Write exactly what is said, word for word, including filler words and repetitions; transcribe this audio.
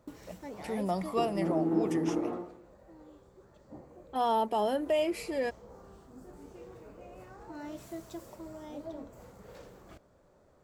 就是能喝的那种物质水。呃，保温杯是。